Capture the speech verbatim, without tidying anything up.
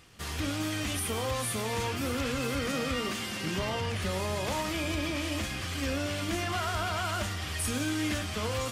降り注ぐ五氷に夢は梅雨と